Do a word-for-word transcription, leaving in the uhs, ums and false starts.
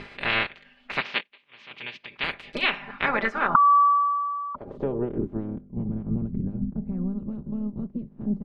uh, classic misogynistic deck. Yeah, I would as well. Still rooting for a one-minute monarchy, though. Okay, we'll, we'll, we'll, we'll keep